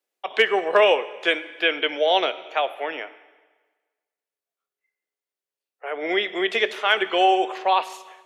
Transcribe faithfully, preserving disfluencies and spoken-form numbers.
a bigger world than, than, than Walnut, California. Right? When we, when we take a time to go across